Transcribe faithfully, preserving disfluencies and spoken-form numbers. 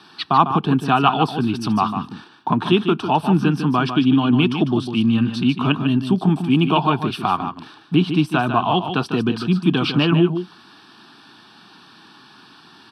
Sparpotenziale ausfindig zu machen. Konkret betroffen sind zum Beispiel die neuen Metrobuslinien. Sie könnten in Zukunft weniger häufig fahren. Wichtig sei aber auch, dass der Betrieb wieder schnell hoch